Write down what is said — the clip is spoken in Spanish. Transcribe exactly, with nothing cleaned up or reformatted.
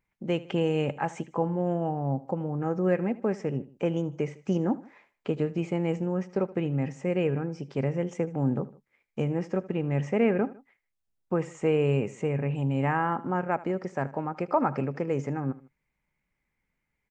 de que así como, como uno duerme, pues el, el intestino, que ellos dicen es nuestro primer cerebro, ni siquiera es el segundo, es nuestro primer cerebro, pues se, se regenera más rápido que estar coma que coma, que es lo que le dicen a uno.